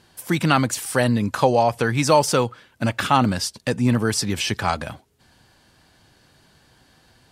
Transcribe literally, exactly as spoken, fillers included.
Freakonomics friend and co-author. He's also an economist at the University of Chicago.